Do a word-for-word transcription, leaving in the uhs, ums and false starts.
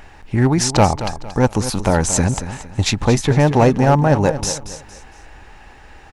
Here we stopped, breathless with our ascent, and she placed her hand lightly on my lips.